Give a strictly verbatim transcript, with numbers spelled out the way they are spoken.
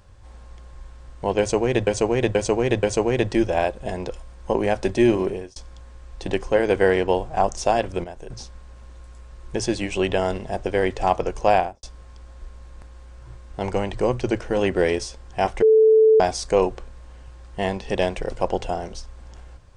Well, there's a way to there's a way to there's a way to there's a way to do that, and what we have to do is to declare the variable outside of the methods. This is usually done at the very top of the class. I'm going to go up to the curly brace after class scope and hit enter a couple times.